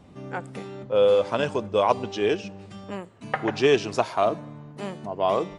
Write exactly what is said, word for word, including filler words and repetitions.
اوكي. آه حناخد عظم الدجاج والدجاج مزحد مع بعض.